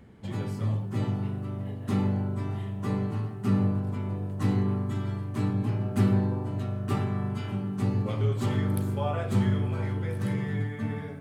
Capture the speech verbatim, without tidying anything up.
Jesus song. Quando eu digo fora de uma eu perder,